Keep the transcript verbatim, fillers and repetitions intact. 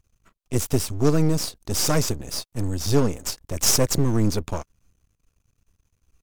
It's this willingness, decisiveness, and resilience that sets Marines apart.